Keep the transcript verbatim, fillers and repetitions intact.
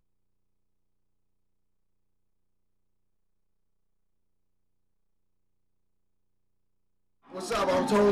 What's up? I'm told